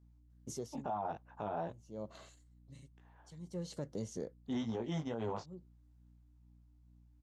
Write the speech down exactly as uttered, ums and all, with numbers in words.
ですよ、新はい、はなんですよ。めっちゃめちゃ美味しかったです。い。いい匂い、いい匂いをし、ほん